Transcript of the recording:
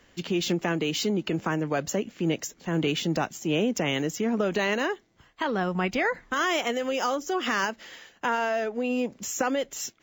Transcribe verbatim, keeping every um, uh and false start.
Education Foundation. You can find their website, phoenix foundation dot c a. Diana's here. Hello, Diana. Hello, my dear. Hi. And then we also have, uh, we Summit